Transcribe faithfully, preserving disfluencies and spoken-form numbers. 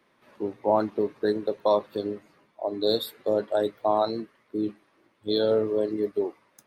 to want to bring the caution on this, but I can't be here when you do.